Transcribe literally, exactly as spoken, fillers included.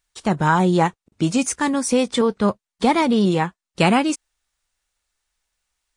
きた場合や、美術家の成長と、ギャラリーや、ギャラリス